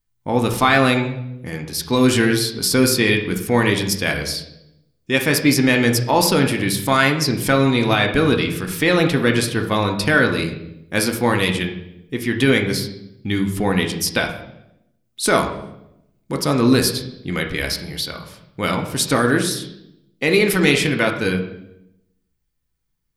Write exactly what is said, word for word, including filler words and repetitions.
all the filing and disclosures associated with foreign agent status. The F S B's amendments also introduce fines and felony liability for failing to register voluntarily as a foreign agent if you're doing this new foreign agent stuff. So, what's on the list, you might be asking yourself? Well, for starters, any information about the